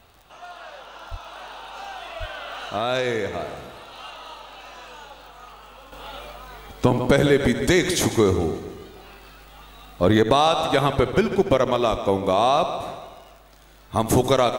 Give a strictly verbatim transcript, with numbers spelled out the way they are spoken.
हाय हाय, तुम पहले भी देख चुके हो और ये बात यहां पे बिल्कुल बरमला कहूंगा। आप हम फुकरा